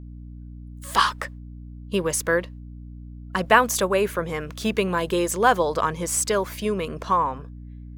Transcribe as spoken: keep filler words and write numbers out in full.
"Fuck," he whispered. I bounced away from him, keeping my gaze leveled on his still fuming palm.